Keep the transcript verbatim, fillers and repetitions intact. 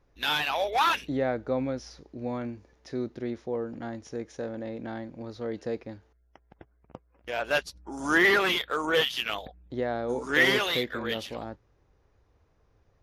nine oh one. Yeah, Gomez one, two, three, four, nine, six, seven, eight, nine was already taken. Yeah, that's really original. Yeah, it, really it was taken, original. That's why I